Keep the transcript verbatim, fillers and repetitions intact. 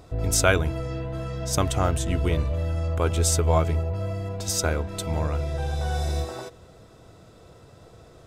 In sailing, sometimes you win by just surviving to sail tomorrow.